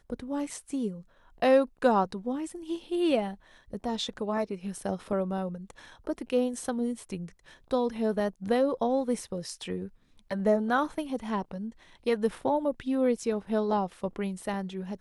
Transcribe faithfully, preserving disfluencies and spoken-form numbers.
But why steal? Oh God, why isn't he here? Natásha quieted herself for a moment, but again some instinct told her that though all this was true, and though nothing had happened, yet the former purity of her love for Prince Andrew had